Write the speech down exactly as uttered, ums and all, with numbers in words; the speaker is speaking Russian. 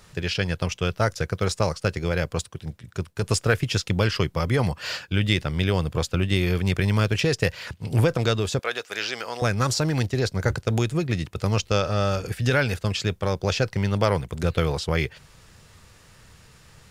решение о том, что эта акция, которая стала, кстати говоря, просто катастрофически большой по объему, людей, там миллионы просто людей в ней принимают участие. В этом году все пройдет в режиме онлайн. Нам самим интересно, как это будет выглядеть, потому что э, федеральная, в том числе площадка Минобороны, подготовила свои